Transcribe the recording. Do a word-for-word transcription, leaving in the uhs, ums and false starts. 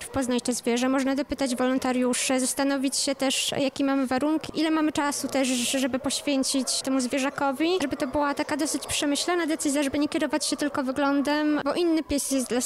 poznać to zwierzę. Można dopytać wolontariuszy, zastanowić się też, jakie mamy warunki, ile mamy czasu też, żeby poświęcić temu zwierzakowi, żeby to była taka dosyć przemyślana decyzja, żeby nie kierować się tylko wyglądem, bo inny pies jest dla